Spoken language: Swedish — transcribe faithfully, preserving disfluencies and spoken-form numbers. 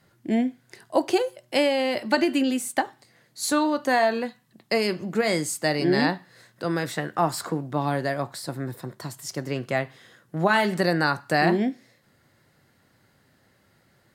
Mm. Okej, okay. eh, vad är din lista? Zoo Hotel, eh, Grace där inne. Mm. De har en ascool bar där också med fantastiska drinkar. Wild Renate. Mm.